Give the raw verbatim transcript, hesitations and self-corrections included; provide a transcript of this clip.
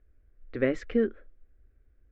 Dvaskhed